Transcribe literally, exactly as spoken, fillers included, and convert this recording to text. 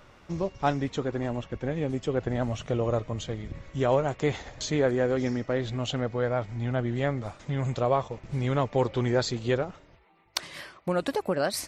Han dicho que teníamos que tener y han dicho que teníamos que lograr conseguir. ¿Y ahora qué? Sí, a día de hoy en mi país no se me puede dar ni una vivienda, ni un trabajo, ni una oportunidad siquiera. Bueno, ¿tú te acuerdas